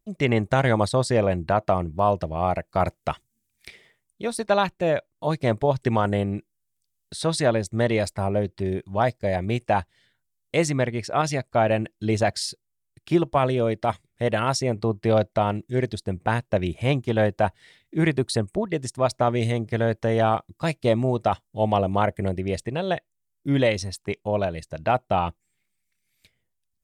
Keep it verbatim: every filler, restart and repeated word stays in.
LinkedInin tarjoama sosiaalinen data on valtava aarrekartta. Jos sitä lähtee oikein pohtimaan, niin sosiaalisesta mediasta löytyy vaikka ja mitä. Esimerkiksi asiakkaiden lisäksi kilpailijoita, heidän asiantuntijoitaan, yritysten päättäviä henkilöitä, yrityksen budjetista vastaavia henkilöitä ja kaikkea muuta omalle markkinointiviestinnälle yleisesti oleellista dataa.